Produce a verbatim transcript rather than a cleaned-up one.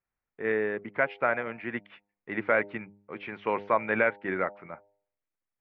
Ee, birkaç tane öncelik Elif Erkin için sorsam neler gelir aklına?